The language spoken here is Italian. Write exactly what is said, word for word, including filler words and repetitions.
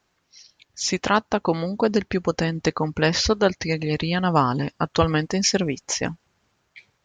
Si tratta comunque del più potente complesso d'artiglieria navale attualmente in servizio.